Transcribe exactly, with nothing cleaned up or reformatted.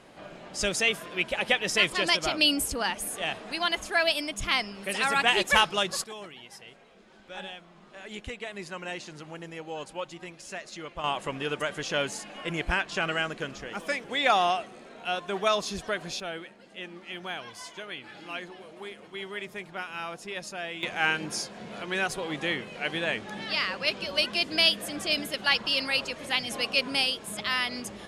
So safe. We, I kept it safe. That's just how much about. It means to us. Yeah. We want to throw it in the Thames. Because it's a better tabloid story, you see. But um, uh, you keep getting these nominations and winning the awards. What do you think sets you apart from the other breakfast shows in your patch and around the country? I think we are uh, the Welsh's breakfast show in, in Wales. Do you know what I mean? Like, we, we really think about our T S A, and I mean, that's what we do every day. Yeah, we're good, we're good mates in terms of like being radio presenters. We're good mates, and